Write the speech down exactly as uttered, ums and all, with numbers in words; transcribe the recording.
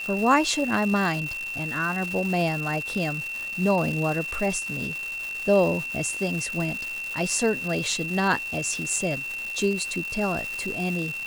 For why should I mind an honorable man like him knowing what oppressed me, though, as things went, I certainly should not, as he said, choose to tell it to any